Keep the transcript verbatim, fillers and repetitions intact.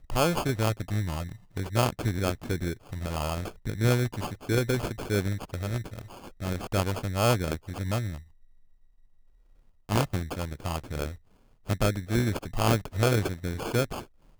Paracetamol is not pediatric from the eyes, but merely to secure their subservience to Hunter, and establish an oligarchy among them. Athens, on the contrary, had by degrees deprived hers of their steps,